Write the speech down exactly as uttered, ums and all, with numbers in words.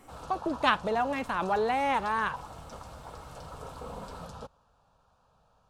ก็กูกักไปแล้วไงสามวันแรกอ่ะ